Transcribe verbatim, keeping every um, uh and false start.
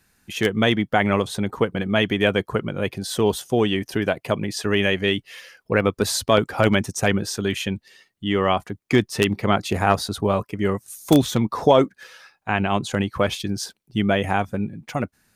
Sure, it may be Bang and Olufsen equipment, it may be the other equipment that they can source for you through that company, Serene A V, whatever bespoke home entertainment solution you're after. Good team come out to your house as well, give you a fulsome quote and answer any questions you may have, and, and trying to